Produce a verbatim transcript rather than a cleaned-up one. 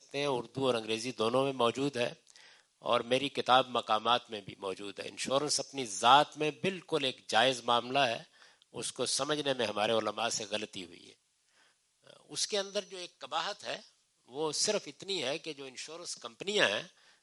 हैं, उर्दू और अंग्रेज़ी दोनों में मौजूद है और मेरी किताब मकामात में भी मौजूद है। इंश्योरेंस अपनी ज़ात में बिल्कुल एक जायज़ मामला है, उसको समझने में हमारे उलमा से गलती हुई है। उसके अंदर जो एक कबाहत है वो सिर्फ इतनी है कि जो इंश्योरेंस कंपनियां हैं